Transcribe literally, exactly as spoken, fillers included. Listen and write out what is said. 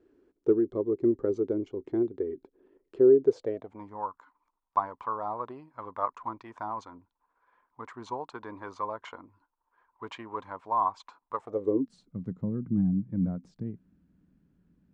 The Republican presidential candidate carried the state of New York by a plurality of about twenty thousand, which resulted in his election, which he would have lost but for the votes of the colored men in that state.